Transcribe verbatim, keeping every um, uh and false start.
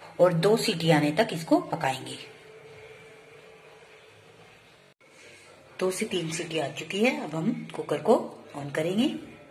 और दो सीटी आने तक इसको पकाएंगे। दो से तीन सीटी आ चुकी है। अब हम कुकर को ऑन करेंगे।